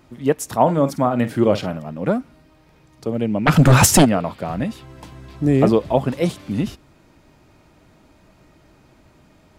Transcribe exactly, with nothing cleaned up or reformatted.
Jetzt trauen wir uns mal an den Führerschein ran, oder? Sollen wir den mal machen? Du hast den ja noch gar nicht. Nee. Also auch in echt nicht.